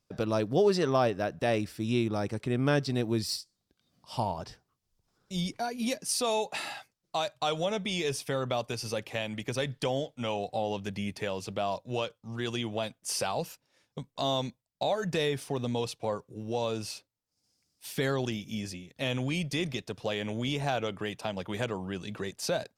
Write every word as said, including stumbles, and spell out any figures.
But like, what was it like that day for you? Like, I can imagine it was hard. Yeah, yeah. So I, I want to be as fair about this as I can, because I don't know all of the details about what really went south. Um, our day, for the most part, was fairly easy, and we did get to play, and we had a great time. Like, we had a really great set.